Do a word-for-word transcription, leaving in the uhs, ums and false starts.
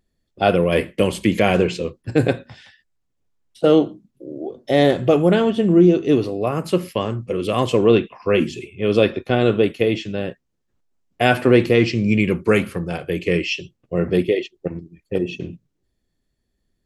Either way, don't speak either. So, so, uh, but when I was in Rio, it was lots of fun, but it was also really crazy. It was like the kind of vacation that after vacation, you need a break from that vacation or a vacation from the vacation.